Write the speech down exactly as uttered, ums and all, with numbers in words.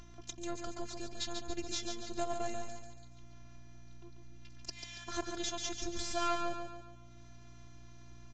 יואב קרקובסקי, הקשר הפוליטי שלנו, תודה רבה יואב. אחת הראשונות שפורסם